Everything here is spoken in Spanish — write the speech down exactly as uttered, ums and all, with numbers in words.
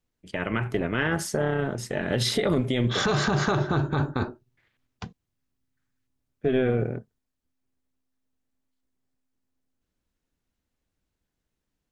que armaste la masa, o sea, lleva un tiempo. Pero